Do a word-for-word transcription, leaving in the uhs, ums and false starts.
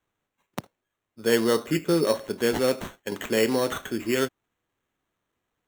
They were people of the desert and clamored to hear